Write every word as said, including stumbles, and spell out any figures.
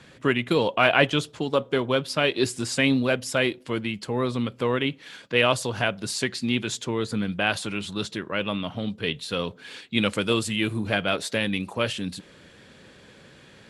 Pretty cool. I, I just pulled up their website. It's the same website for the Tourism Authority. They also have the six Nevis Tourism Ambassadors listed right on the homepage. So, you know, for those of you who have outstanding questions,